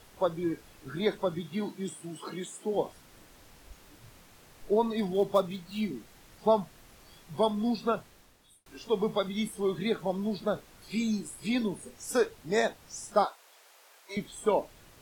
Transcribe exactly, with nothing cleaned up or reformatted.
грех победил Иисус Христос. Он его победил. Вам, вам нужно, чтобы победить свой грех, вам нужно сдвинуться с места. И все.